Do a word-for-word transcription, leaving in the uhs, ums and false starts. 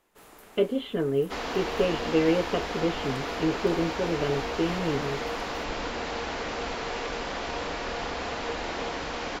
Additionally, he staged various expeditions, including for the Venetian Needles.